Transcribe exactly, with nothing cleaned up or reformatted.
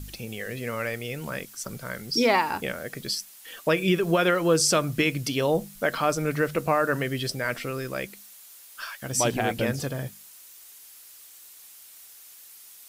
fifteen years, you know what I mean? Like sometimes, yeah, you know, it could just like either whether it was some big deal that caused them to drift apart, or maybe just naturally like, I gotta see Life you happens. again today.